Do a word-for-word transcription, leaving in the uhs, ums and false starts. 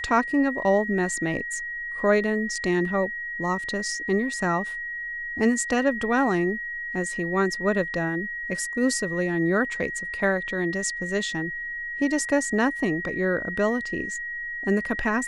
talking of old messmates, Croydon, Stanhope, Loftus, and yourself, and instead of dwelling, as he once would have done, exclusively on your traits of character and disposition, he discussed nothing but your abilities and the capacity